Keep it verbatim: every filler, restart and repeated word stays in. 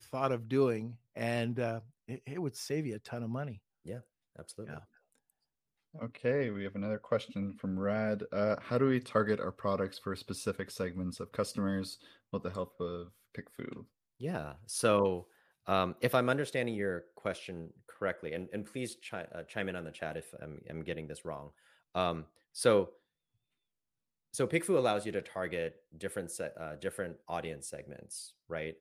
thought of doing, and uh, it, it would save you a ton of money. Yeah, absolutely. Yeah. Okay, we have another question from Rad. Uh, how do we target our products for specific segments of customers with the help of PickFu? Yeah, so um, if I'm understanding your question correctly, and, and please chi- uh, chime in on the chat if I'm, I'm getting this wrong. Um, so So PickFu allows you to target different se- uh, different audience segments, right?